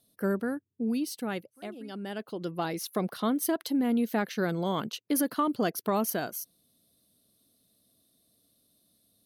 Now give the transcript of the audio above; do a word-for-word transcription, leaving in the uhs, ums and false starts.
Gerber, we strive every Bringing a medical device from concept to manufacture and launch is a complex process.